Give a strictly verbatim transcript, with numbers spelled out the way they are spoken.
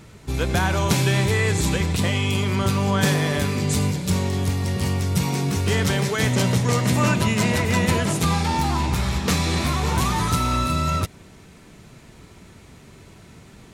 The bad old days, they came and went, giving way to fruitful years.